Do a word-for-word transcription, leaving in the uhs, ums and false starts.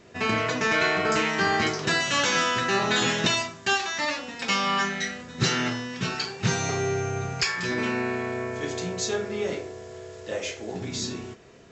fifteen seventy-eight dash four B C.